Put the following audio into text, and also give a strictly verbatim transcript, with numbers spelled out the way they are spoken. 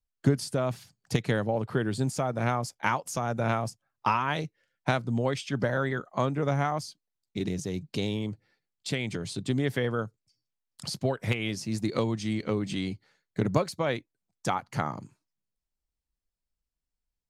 Good stuff. Take care of all the critters inside the house, outside the house. I have the moisture barrier under the house. It is a game changer. So do me a favor. Sport Hayes. He's the O G O G. Go to bugs bite dot com.